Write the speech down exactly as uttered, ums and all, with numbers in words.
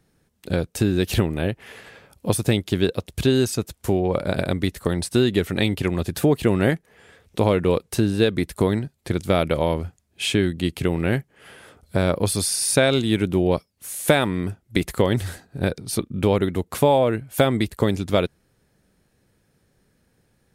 eh, tio kronor. Och så tänker vi att priset på en bitcoin stiger från en krona till två kronor. Då har du då tio bitcoin till ett värde av tjugo kronor. Eh, och så säljer du då fem bitcoin. Eh, så då har du då kvar fem bitcoin till ett värde